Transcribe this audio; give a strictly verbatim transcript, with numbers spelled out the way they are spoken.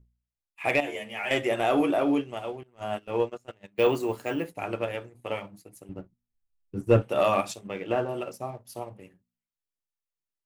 حاجة يعني عادي، أنا أول أول ما أول ما اللي هو مثلا اتجوز وأخلف، تعالى بقى يا ابني اتفرج على المسلسل ده. بالظبط اه، عشان بقى لا لا لا، صعب صعب يعني.